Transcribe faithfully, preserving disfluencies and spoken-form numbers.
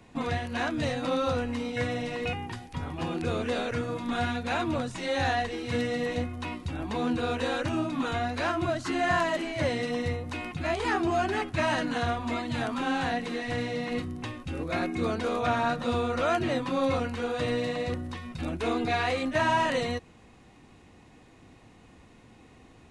Wena mehonie Namundo rumaga mosiarie Namundo rumaga mosiarie Kaya mwonekana monyamarie Tugatuondo wa dhorone mundo e Mondonga indare